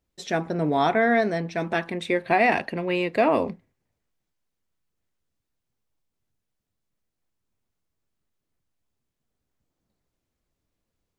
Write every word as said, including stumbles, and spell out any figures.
Just jump in the water and then jump back into your kayak and away you go.